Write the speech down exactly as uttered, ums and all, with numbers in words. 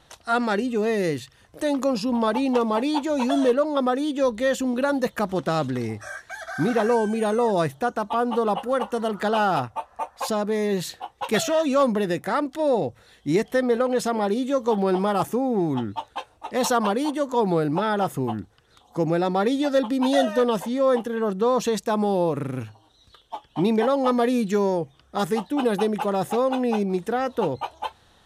Amarillo es. Tengo un submarino amarillo y un melón amarillo que es un gran descapotable. Míralo, míralo, está tapando la puerta de Alcalá. ¿Sabes que soy hombre de campo? Y este melón es amarillo como el mar azul. Es amarillo como el mar azul. Como el amarillo del pimiento nació entre los dos este amor. Mi melón amarillo, aceitunas de mi corazón y mi trato.